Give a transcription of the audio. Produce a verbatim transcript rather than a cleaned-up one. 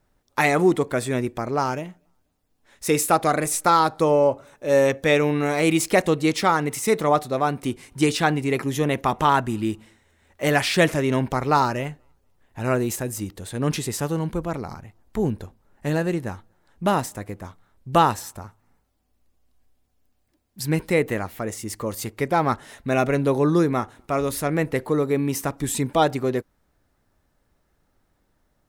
Hai avuto occasione di parlare? Sei stato arrestato eh, per un... hai rischiato dieci anni, ti sei trovato davanti dieci anni di reclusione papabili e la scelta di non parlare? Allora devi stare zitto, se non ci sei stato non puoi parlare, punto, è la verità. Basta Chetà, basta. Smettetela a fare questi discorsi. E Chetà ma me la prendo con lui, ma paradossalmente è quello che mi sta più simpatico ed è